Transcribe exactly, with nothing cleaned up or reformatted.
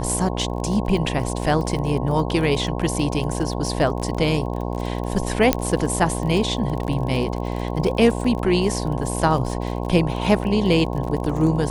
such deep interest felt in the inauguration proceedings as was felt today, for threats of assassination had been made, and every breeze from the south came heavily laden with the rumours